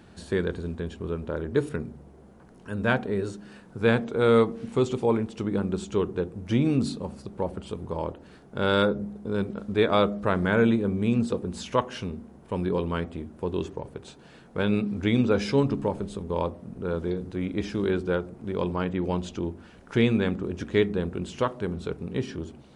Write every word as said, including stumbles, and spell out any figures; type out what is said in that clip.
say that his intention was entirely different. And that is that, uh, first of all, it's to be understood that dreams of the prophets of God, uh, they are primarily a means of instruction from the Almighty for those prophets. When dreams are shown to prophets of God, uh, the, the issue is that the Almighty wants to train them, to educate them, to instruct them in certain issues.